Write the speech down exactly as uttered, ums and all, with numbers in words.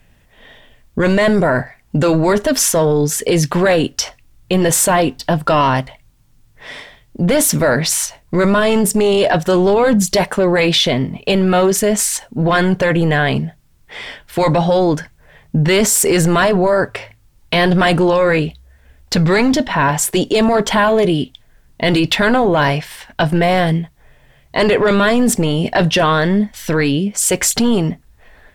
Remember, the worth of souls is great in the sight of God. This verse reminds me of the Lord's declaration in Moses one thirty-nine. For behold, this is my work and my glory, to bring to pass the immortality and eternal life of man. And it reminds me of John three sixteen.